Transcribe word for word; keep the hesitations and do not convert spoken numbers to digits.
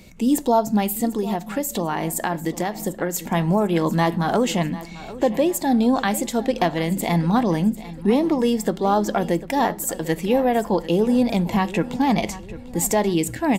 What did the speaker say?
These blobs might simply have crystallized out of the depths of Earth's primordial magma ocean, but based on new isotopic evidence and modeling, Yuan believes the blobs are the guts of the theoretical alien impactor planet. The study is currently